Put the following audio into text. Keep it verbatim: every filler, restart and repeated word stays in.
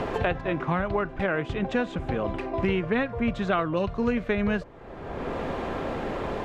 at Incarnate Word Parish in Chesterfield. The event features our locally famous